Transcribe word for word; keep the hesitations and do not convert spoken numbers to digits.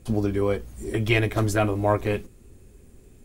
to do it. Again, it comes down to the market.